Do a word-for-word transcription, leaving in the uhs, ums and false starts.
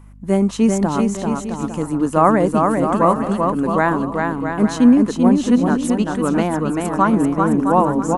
Then she stopped, because he was already twelve feet from the ground, and she knew that one should not speak to a man who was climbing walls.